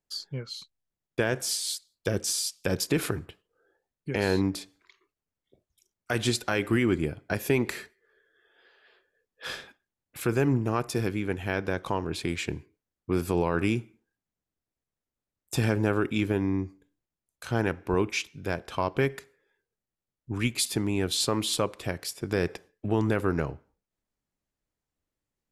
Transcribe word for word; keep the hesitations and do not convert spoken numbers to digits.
Yes. That's that's that's different. Yes. And I just I agree with you. I think for them not to have even had that conversation with Vilardi, to have never even kind of broached that topic, reeks to me of some subtext that we'll never know.